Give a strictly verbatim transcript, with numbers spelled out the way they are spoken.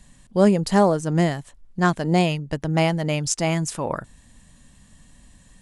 William Tell is a myth, not the name, but the man the name stands for.